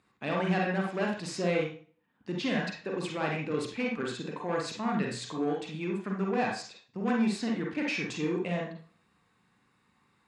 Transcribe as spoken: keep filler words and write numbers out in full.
I only had enough left to say, "The gent that was writing those papers to the correspondence school to you from the West, the one you sent your picture to, and..."